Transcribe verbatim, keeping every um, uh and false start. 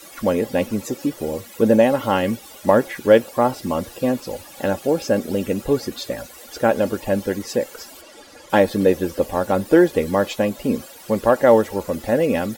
twentieth, nineteen sixty-four, with an Anaheim March Red Cross Month cancel and a four cent Lincoln postage stamp, Scott number ten thirty-six. I assume they visited the park on Thursday, March nineteenth, when park hours were from ten a.m.